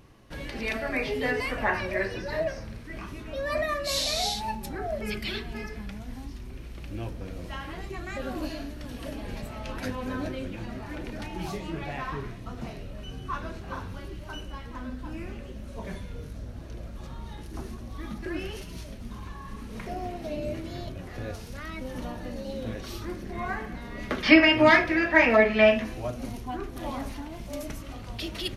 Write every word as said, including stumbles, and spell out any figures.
To the information desk for passenger assistance. Shh. No, pero... Okay. Three. Two main board through the priority lane. What?